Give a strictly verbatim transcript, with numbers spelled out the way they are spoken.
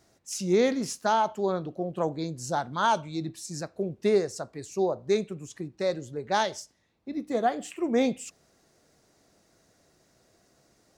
Se ele está atuando contra alguém desarmado e ele precisa conter essa pessoa dentro dos critérios legais, ele terá instrumentos.